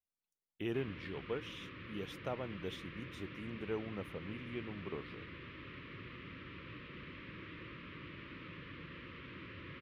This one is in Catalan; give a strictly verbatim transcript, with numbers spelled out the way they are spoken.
Eren joves i estaven decidits a tindre una família nombrosa.